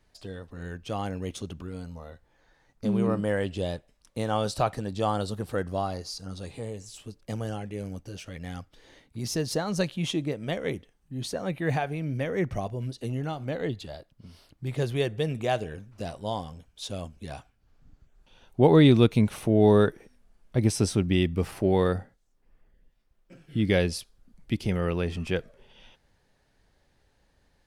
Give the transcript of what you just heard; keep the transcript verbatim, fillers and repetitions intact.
where John and Rachel DeBruin were, and mm-hmm. we were in Marriott, and I was talking to John. I was looking for advice, and I was like, "Hey, this is what Emily and I are dealing with this right now." He said, "Sounds like you should get married. You sound like you're having married problems, and you're not married yet," because we had been together that long. So yeah. What were you looking for? I guess this would be before you guys became a relationship.